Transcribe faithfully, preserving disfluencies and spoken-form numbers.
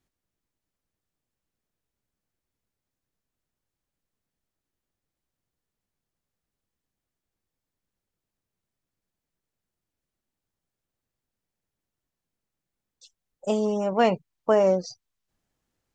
Eh, bueno, pues